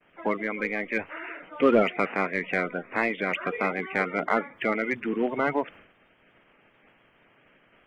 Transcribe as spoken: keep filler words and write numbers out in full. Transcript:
بیام بگن که دو درصد تغییر کرده، پنج درصد تغییر کرده، از جانب دروغ نگفت.